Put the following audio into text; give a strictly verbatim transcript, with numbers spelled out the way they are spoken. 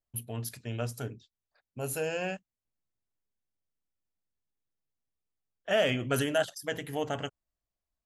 uns pontos que tem bastante. Mas é. É, eu- mas eu ainda acho que você vai ter que voltar para